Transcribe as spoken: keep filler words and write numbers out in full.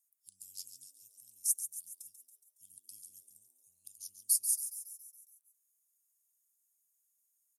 Il n'a jamais atteint la stabilité et le développement ont largement cessé.